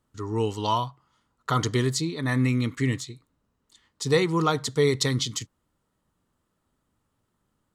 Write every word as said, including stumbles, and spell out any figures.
the rule of law, accountability, and ending impunity. Today we would like to pay attention to